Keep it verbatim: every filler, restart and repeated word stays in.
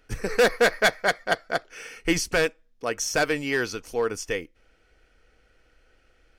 He spent like seven years at Florida State.